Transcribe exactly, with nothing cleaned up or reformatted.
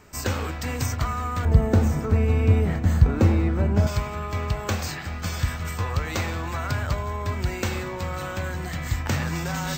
So dishonestly leave a note for you, my only one, and I